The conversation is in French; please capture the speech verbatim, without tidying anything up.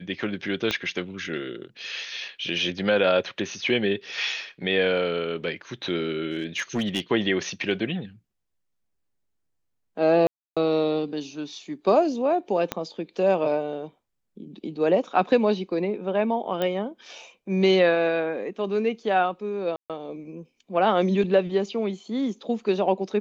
d'école de pilotage que je t'avoue, je j'ai j'ai du mal à toutes les situer, mais mais euh, bah écoute, euh, du coup, il est quoi? Il est aussi pilote de ligne? Euh, euh, ben, je suppose, ouais, pour être instructeur, euh, il, il doit l'être. Après, moi, j'y connais vraiment rien, mais euh, étant donné qu'il y a un peu, un, voilà, un milieu de l'aviation ici, il se trouve que j'ai rencontré